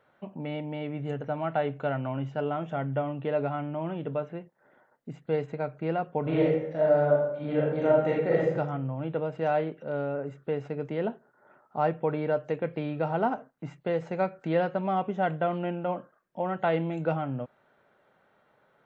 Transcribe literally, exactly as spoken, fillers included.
මේ මේ විදිහට තමයි ටයිප් කරන්න ඕනේ. ඉස්සල්ලාම ෂට් ඩවුන් කියලා ගහන්න ඕනේ. ඊට පස්සේ ස්පේස් එකක් තියලා පොඩි ඉරත් එක්ක S ගහන්න ඕනේ. ඊට පස්සේ ආයි ස්පේස් එක තියලා ආයි පොඩි ඉරත් එක්ක T ගහලා ස්පේස් එකක් තියලා තමයි අපි ෂට් ඩවුන් වෙන්න ඕන ටයිම් එක ගහන්න ඕනේ.